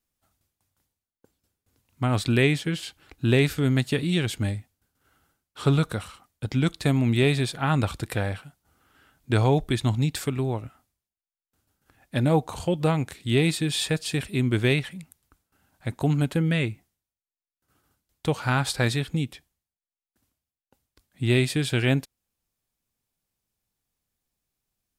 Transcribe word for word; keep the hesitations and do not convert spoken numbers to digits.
Maar als lezers leven we met Jairus mee. Gelukkig, het lukt hem om Jezus' aandacht te krijgen. De hoop is nog niet verloren. En ook, goddank, Jezus zet zich in beweging. Hij komt met hem mee. Toch haast hij zich niet. Jezus rent